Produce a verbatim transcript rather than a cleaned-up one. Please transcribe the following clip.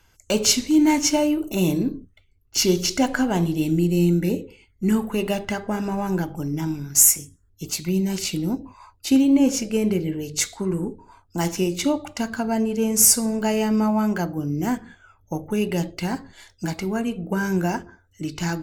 Ekibiina kya U N kye kitakabanira emirembe n'okwegatta kw'amawanga gonna mu nsi. Ekibiina kino kirina ekigendererwa ekikulu nga ky'eky'okutakabanira ensonga y'amawanga gonna okwegatta nga tewali ggwanga litaaga